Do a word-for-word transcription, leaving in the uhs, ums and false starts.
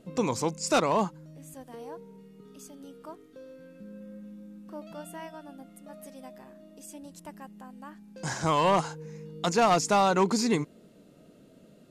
とのそっちだろ。嘘だよ。一緒に行こう。高校最後の夏祭りだから一緒に行きたかったんだ。おう。あ、じゃあ明日ろくじに